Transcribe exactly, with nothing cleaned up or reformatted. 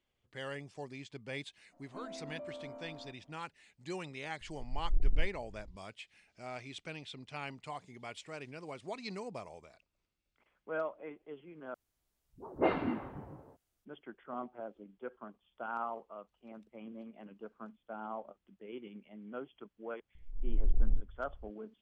Preparing for these debates. We've heard some interesting things that he's not doing the actual mock debate all that much. Uh, he's spending some time talking about strategy and otherwise. What do you know about all that? Well, as you know, Mister Trump has a different style of campaigning and a different style of debating, and most of what he has been successful with